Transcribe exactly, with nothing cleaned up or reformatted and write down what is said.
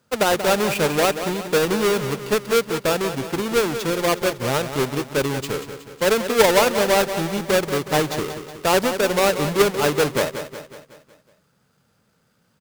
દાયકાની શરૂઆતથી તેણીએ મુખ્યત્વે પોતાની દીકરીને ઉછેરવા પર ધ્યાન કેન્દ્રિત કર્યું છે, પરંતુ અવારનવાર ટીવી પર દેખાય છે, તાજેતરમાં ઇન્ડિયન આઇડલ પર.